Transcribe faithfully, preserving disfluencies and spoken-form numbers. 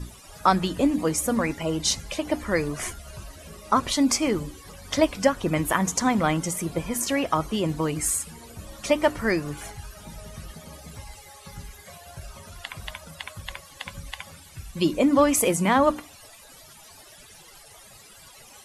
On the invoice summary page, click Approve. Option two. Click Documents and Timeline to see the history of the invoice. Click Approve. The invoice is now approved.